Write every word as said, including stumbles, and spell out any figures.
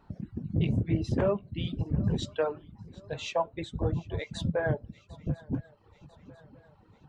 If we serve tea in crystal, the shop is going to expand.